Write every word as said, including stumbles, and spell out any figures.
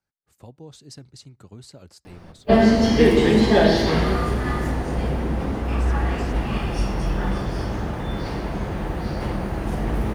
Phobos ist ein bisschen größer als Deimos.